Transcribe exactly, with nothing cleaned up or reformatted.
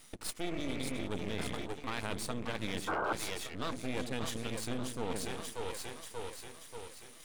Extremely useful with me. I had some daddy issues. Lovely attention and soon thoughts.